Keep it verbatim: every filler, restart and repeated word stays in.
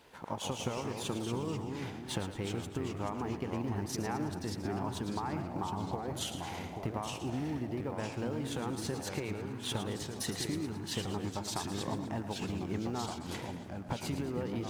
Og så sørgeligt som noget. Søren Papes død rammer ikke alene hans nærmeste, men også mig meget hårdt. Det var umuligt ikke at være glad i Sørens selskab, så let til smil, selvom vi var samlet om alvorlige emner. Partileder i